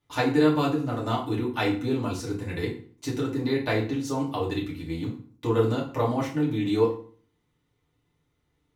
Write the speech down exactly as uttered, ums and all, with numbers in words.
ഹൈദരാബാദിൽ നടന്ന ഒരു ഐപിഎൽ മത്സരത്തിനിടെ ചിത്രത്തിന്റെ ടൈറ്റിൽ സോങ് അവതരിപ്പിക്കുകയും തുടർന്ന് പ്രൊമോഷണൽ വീഡിയോ